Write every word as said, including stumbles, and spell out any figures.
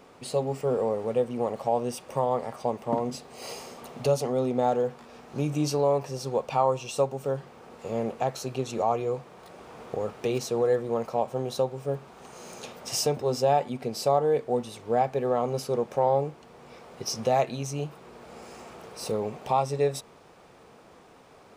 subwoofer, or whatever you want to call this, prong, I call them prongs, doesn't really matter. Leave these alone because this is what powers your subwoofer and actually gives you audio or bass or whatever you want to call it from your subwoofer. It's as simple as that. You can solder it or just wrap it around this little prong. It's that easy. So positives.